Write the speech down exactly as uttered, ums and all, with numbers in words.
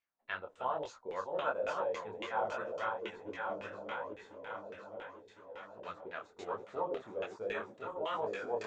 And the final score for that essay is the average value of the average value. Once we have scored for the two essays, the final score